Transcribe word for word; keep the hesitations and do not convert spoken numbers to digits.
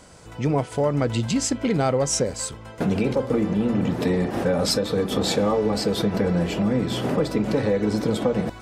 de uma forma de disciplinar o acesso. Ninguém está proibindo de ter é, acesso à rede social ou acesso à internet, não é isso. Mas tem que ter regras e transparência.